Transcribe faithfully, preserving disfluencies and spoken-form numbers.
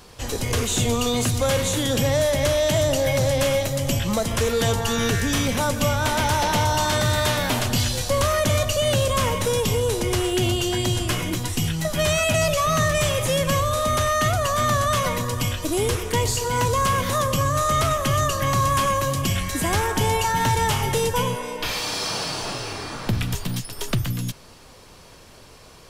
रेशमी स्पर्श है मतलब ही हवा,